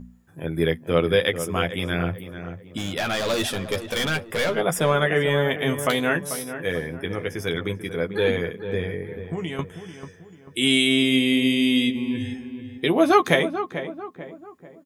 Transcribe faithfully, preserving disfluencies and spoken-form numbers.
el director de Ex Machina y Annihilation, que estrena creo que la semana que viene en Fine Arts. Eh, entiendo que sí sería el veintitrés de, de junio. Y it was okay.